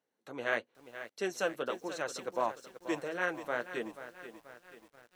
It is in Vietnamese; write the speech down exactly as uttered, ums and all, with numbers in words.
tháng mười hai trên sân vận động quốc gia Singapore, tuyển Thái Lan và tuyển